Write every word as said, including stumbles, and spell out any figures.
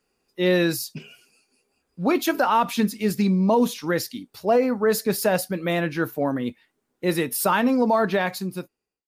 is which of the options is the most risky? Play risk assessment manager for me. Is it signing Lamar Jackson to